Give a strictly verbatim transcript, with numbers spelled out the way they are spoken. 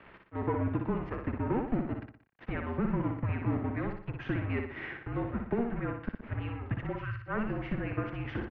do końca tego roku dnia nowego jego obowiązki przyjmie nowy podmiot, w nim być może znajdą się najważniejsze